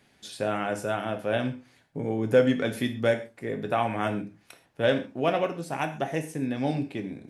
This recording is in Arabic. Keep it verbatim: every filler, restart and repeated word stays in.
ساعة ساعة فاهم، وده بيبقى الفيدباك بتاعهم عندي فاهم. وانا برضو ساعات بحس ان ممكن